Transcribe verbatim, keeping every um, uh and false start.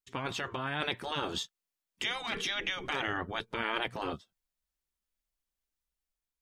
Sponsor Bionic Gloves. Do what you do better with Bionic Gloves.